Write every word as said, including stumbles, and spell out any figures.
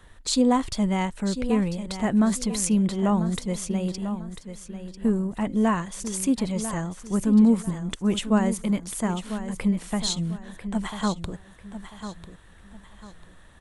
She left her there for a period that must have seemed long to this lady, who at last seated herself with a movement which was in itself a confession of helplessness.